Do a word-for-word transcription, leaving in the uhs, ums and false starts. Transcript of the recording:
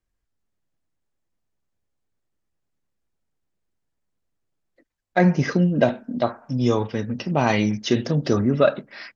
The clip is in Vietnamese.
Anh thì không đọc đọc nhiều về mấy cái bài truyền thông kiểu như vậy,